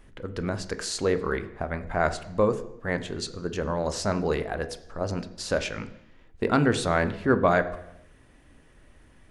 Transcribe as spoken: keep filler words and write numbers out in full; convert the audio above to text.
of domestic slavery having passed both branches of the General Assembly at its present session, the undersigned hereby